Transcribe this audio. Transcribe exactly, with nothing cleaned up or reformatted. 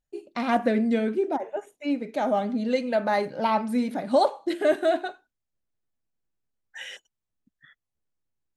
À tớ nhớ cái bài Lusty với cả Hoàng Thùy Linh là bài làm gì phải hốt.